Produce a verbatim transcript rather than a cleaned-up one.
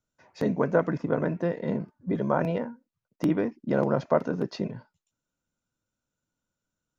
Se encuentra principalmente en Birmania, Tíbet y en algunas partes de China.